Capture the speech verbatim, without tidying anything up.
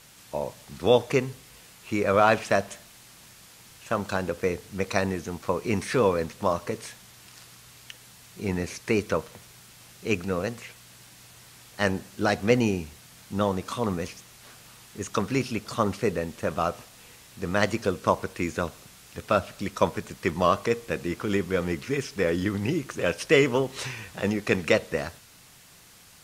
or Dworkin, he arrives at some kind of a mechanism for insurance markets in a state of ignorance, and like many non-economists, is completely confident about the magical properties of the perfectly competitive market, that the equilibrium exists, they are unique, they are stable, and you can get there.